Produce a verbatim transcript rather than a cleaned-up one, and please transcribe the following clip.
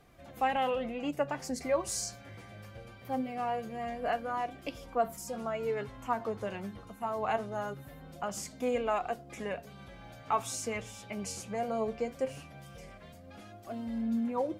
færa líta dagsins ljós. Þannig að ef það er eitthvað sem að ég vil taka utan um, þá er það að skila öllu af sér eins vel og þú getur og njóta